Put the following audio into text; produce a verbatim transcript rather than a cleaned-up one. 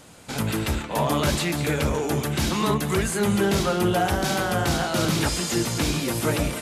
I'll let you go. I'm a prisoner of love. Nothing to be afraid.